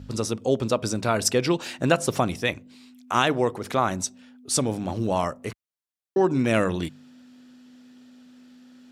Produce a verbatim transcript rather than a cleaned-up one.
Opens, opens up his entire schedule. And that's the funny thing. I work with clients, some of them who are extraordinarily